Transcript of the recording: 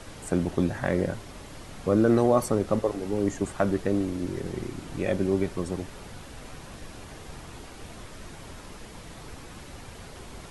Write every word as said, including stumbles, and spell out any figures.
سلب كل حاجة، ولا ان هو اصلا يكبر الموضوع ويشوف حد تاني ي- يقابل وجهة نظره.